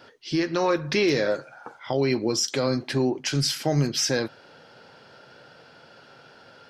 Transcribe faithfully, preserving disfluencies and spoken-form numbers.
He had no idea how he was going to transform himself.